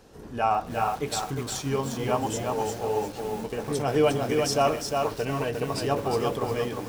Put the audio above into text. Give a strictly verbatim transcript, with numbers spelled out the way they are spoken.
La, la exclusión, digamos, digamos o, o que las personas deban ingresar por tener una discapacidad por otros medios.